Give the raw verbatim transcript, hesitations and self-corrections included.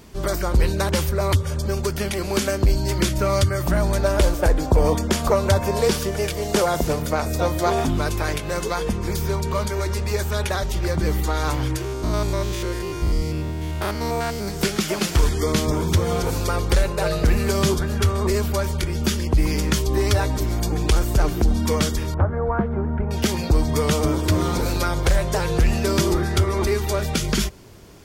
I'm in the floor, don't go to me, Muna, me, me, told me, friend, when I answer the call. Congratulations, even though I suffer, suffer, but I never. You still call me when you do so that you get the far. I'm sorry, I'm one thinking for God. My brother, no low, they for three days, they are keeping myself for God. Tell me why you thinking for God. My brother, no low, they for